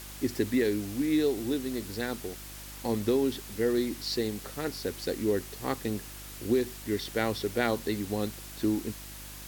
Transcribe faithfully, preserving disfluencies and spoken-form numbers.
is to be a real living example on those very same concepts that you are talking with your spouse about, that you want to